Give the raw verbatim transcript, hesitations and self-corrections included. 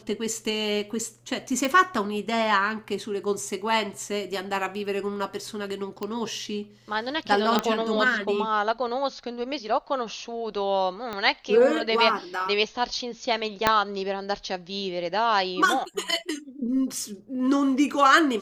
queste, queste cioè ti sei fatta un'idea anche sulle conseguenze di andare a vivere con una persona che non conosci? Ma non è che non la conosco, ma la conosco, in due mesi l'ho conosciuto, non è che eh, uno deve, deve starci insieme gli anni per andarci a vivere, dai. Ma, mo. Eh, non dico anni,